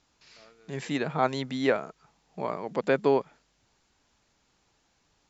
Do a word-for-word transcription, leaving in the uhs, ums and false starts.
you see the honey bee ah !wah! got potato